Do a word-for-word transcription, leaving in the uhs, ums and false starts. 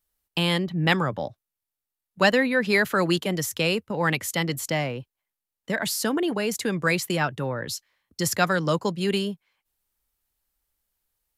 and memorable. Whether you're here for a weekend escape or an extended stay, there are so many ways to embrace the outdoors, discover local beauty,